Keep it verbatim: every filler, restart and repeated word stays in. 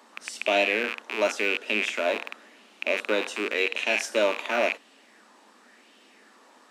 Spider Lesser Pinstripe. I'll spread to a pastel calico.